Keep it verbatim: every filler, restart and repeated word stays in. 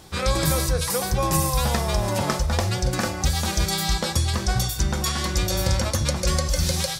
No se supo.